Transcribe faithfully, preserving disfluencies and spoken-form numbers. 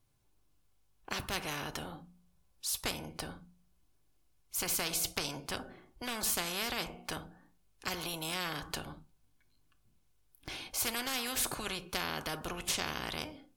Appagato, spento. Se sei spento, non sei eretto, allineato. Se non hai oscurità da bruciare,